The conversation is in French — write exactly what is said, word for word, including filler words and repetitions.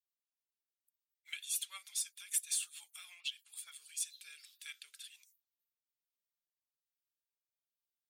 Mais l'histoire dans ces textes est souvent arrangée pour favoriser telle ou telle doctrine.